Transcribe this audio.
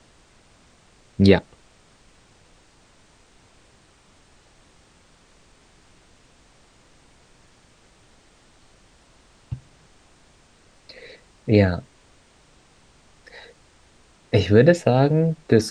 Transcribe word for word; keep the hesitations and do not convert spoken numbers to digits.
Ja. Ja. Ich würde sagen, das